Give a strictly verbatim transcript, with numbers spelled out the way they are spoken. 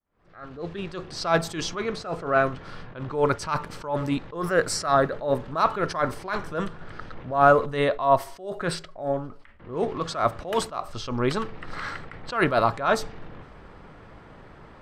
And Ugly Duck decides to swing himself around and go and attack from the other side of the map. Going to try and flank them while they are focused on... Oh, looks like I've paused that for some reason. Sorry about that, guys.